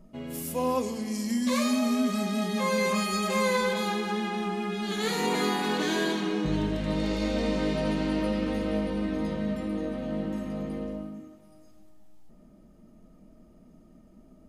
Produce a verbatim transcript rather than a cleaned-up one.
For you.